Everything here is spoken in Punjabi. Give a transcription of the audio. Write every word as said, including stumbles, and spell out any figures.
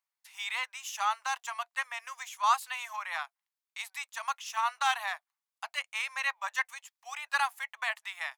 ਹੀਰੇ ਦੀ ਸ਼ਾਨਦਾਰ ਚਮਕ 'ਤੇ ਮੈਨੂੰ ਵਿਸ਼ਵਾਸ ਨਹੀਂ ਹੋ ਰਿਹਾ! ਇਸ ਦੀ ਚਮਕ ਸ਼ਾਨਦਾਰ ਹੈ ਅਤੇ ਇਹ ਮੇਰੇ ਬਜਟ ਵਿੱਚ ਪੂਰੀ ਤਰ੍ਹਾਂ ਫਿੱਟ ਬੈਠਦੀ ਹੈ।